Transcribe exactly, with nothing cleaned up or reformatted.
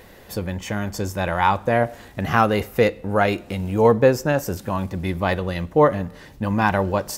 of insurances that are out there, and how they fit right in your business is going to be vitally important no matter what